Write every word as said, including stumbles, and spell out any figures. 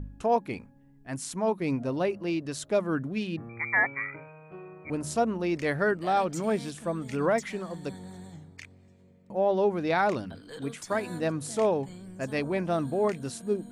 talking, and smoking the lately discovered weed, when suddenly they heard loud noises from the direction of the all over the island, which frightened them so that they went on board the sloop